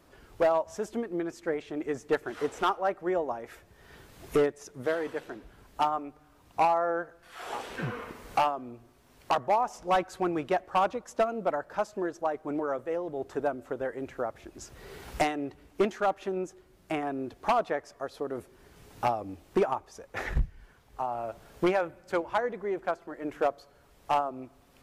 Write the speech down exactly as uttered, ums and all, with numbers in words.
Well, system administration is different. It's not like real life. It's very different. Um, our, um, our boss likes when we get projects done, but our customers like when we're available to them for their interruptions. And interruptions and projects are sort of um, the opposite. uh, we have, so higher degree of customer interrupts. Um,